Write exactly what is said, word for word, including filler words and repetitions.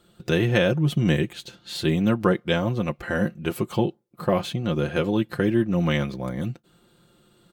that they had was mixed, seeing their breakdowns and apparent difficult crossing of the heavily cratered no man's land.